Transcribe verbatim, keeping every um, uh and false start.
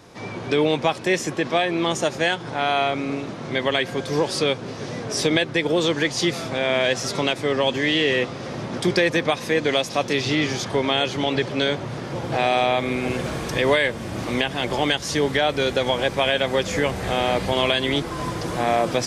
De où on partait, c'était pas une mince affaire, euh, mais voilà, il faut toujours se, se mettre des gros objectifs, euh, et c'est ce qu'on a fait aujourd'hui. Et tout a été parfait, de la stratégie jusqu'au management des pneus. Euh, et ouais, un grand merci aux gars d'avoir réparé la voiture euh, pendant la nuit, euh, parce